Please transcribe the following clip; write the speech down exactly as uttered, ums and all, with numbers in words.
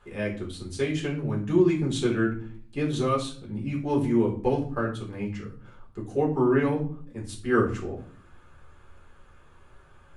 The act of sensation, when duly considered, gives us an equal view of both parts of nature, the corporeal and spiritual.